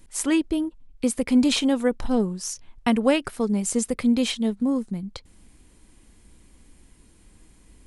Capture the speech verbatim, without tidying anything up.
Sleeping is the condition of repose, and wakefulness is the condition of movement.